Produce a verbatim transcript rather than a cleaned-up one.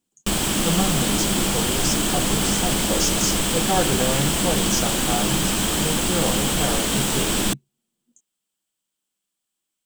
Among these people is a couple of cyclists, regarded or employed sometimes, and a girl apparently dating.